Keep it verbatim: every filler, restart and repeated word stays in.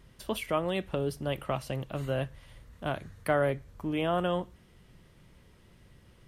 strongly opposed night crossing of the uh, Garigliano